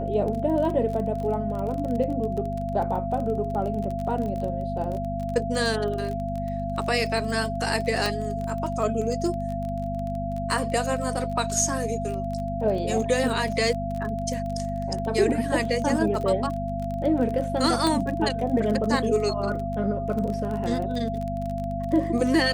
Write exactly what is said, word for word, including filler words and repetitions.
ya udahlah daripada pulang malam mending duduk, nggak apa-apa duduk paling depan gitu misal. Benar. Apa ya, karena keadaan apa, kalau dulu itu ada karena terpaksa gitu loh. Oh iya. Ya udah yang ada aja. Ya, ya udah yang ada aja lah, nggak apa-apa. Tapi berkesan, oh, oh, kan dengan penuh effort, penuh, penuh usaha. Mm-hmm. Benar.